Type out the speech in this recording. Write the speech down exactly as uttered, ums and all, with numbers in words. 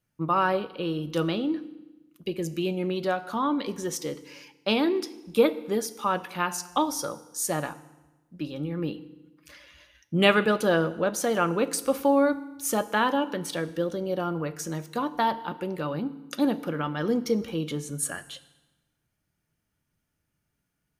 buy a domain because be in your me dot com existed, and get this podcast also set up, Be In Your Me. Never built a website on Wix before, set that up and start building it on Wix, and I've got that up and going, and I've put it on my LinkedIn pages and such.